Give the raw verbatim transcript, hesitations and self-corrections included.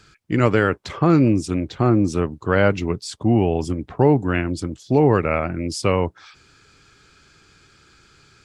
You know, there are tons and tons of graduate schools and programs in Florida. And so